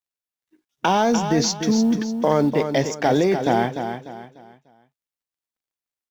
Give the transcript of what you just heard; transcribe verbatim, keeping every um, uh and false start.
As they stood on the escalator,